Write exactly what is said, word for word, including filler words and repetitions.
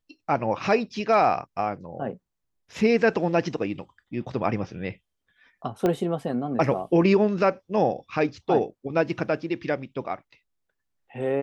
あの配置があの、はい、星座と同じとかいうのいうこともありますよね。あ、それ知りません。何ですか？あのオリオン座の配置と同じ形でピラミッドがあるって。へ